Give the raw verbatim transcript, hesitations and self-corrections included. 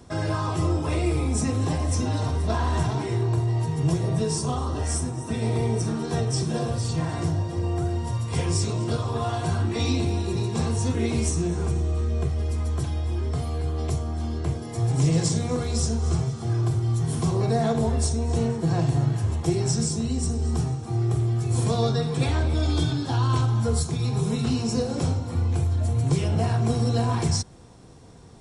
There's a reason for that wanting in the heart. There's a season for the gathering love. Must be the reason when that moonlight